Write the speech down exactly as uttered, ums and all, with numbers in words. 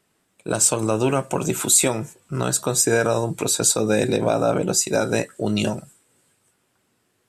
La soldadura por difusión no es considerado un proceso de elevada velocidad de unión.